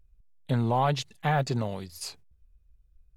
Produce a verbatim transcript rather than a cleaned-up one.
Enlarged adenoids.